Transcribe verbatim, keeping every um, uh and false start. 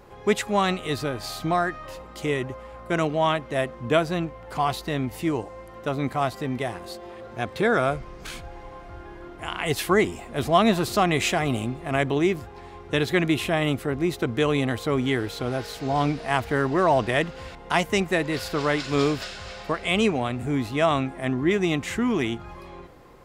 Which one is a smart kid gonna want that doesn't cost him fuel, doesn't cost him gas? Aptera, it's free. As long as the sun is shining, and I believe that it's gonna be shining for at least a billion or so years, so that's long after we're all dead. I think that it's the right move for anyone who's young and really and truly